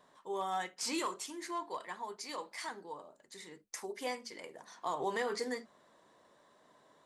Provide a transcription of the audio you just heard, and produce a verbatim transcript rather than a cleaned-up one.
我只有听说过，然后只有看过，就是图片之类的。呃，我没有真的